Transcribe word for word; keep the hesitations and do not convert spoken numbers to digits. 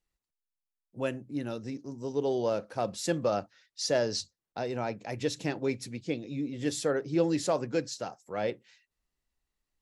when, you know, the, the little uh, cub Simba says, uh, you know, I, I just can't wait to be king. You, you just sort of, he only saw the good stuff, right?